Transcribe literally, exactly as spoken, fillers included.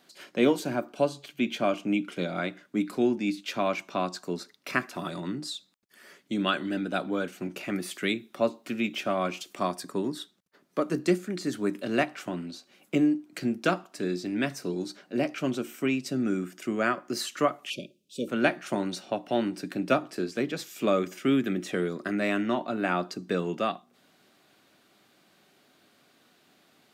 They also have positively charged nuclei. We call these charged particles cations. You might remember that word from chemistry, positively charged particles. But the difference is with electrons. In conductors, in metals, electrons are free to move throughout the structure. So if electrons hop on to conductors, they just flow through the material and they are not allowed to build up.